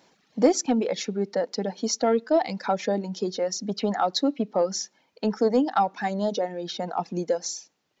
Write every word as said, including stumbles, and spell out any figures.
This can be attributed to the historical and cultural linkages between our two peoples, including our pioneer generation of leaders.